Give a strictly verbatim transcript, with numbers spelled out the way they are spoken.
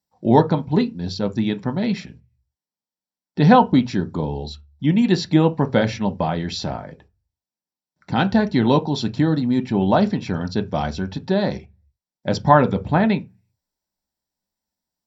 or completeness of the information. To help reach your goals, you need a skilled professional by your side. Contact your local Security Mutual life insurance advisor today. As part of the planning